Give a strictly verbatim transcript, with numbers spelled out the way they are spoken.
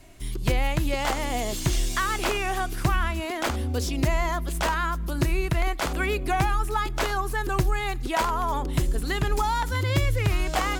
Yeah, yeah. I'd hear her crying, but she never stopped believing. Three girls like bills and the rent, y'all. Cause living wasn't easy back